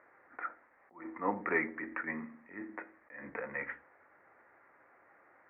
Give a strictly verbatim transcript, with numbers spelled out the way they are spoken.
with no break between it and the next.